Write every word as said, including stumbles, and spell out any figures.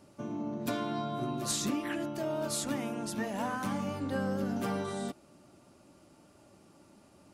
When the secret door swings behind us.